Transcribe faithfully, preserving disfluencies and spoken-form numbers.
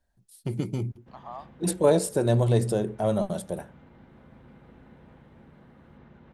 Ajá. Después tenemos la historia. Ah, no, espera.